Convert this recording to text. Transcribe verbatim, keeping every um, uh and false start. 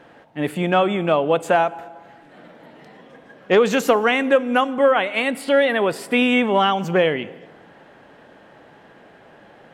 And if you know, you know. WhatsApp. It was just a random number. I answered it, and it was Steve Lounsbury.